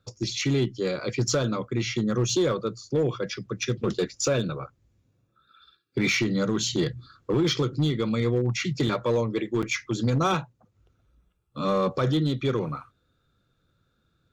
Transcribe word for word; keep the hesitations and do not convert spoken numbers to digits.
тысячелетия официального крещения Руси, а вот это слово хочу подчеркнуть, официального крещения Руси, вышла книга моего учителя Аполлона Григорьевича Кузьмина «Падение Перуна».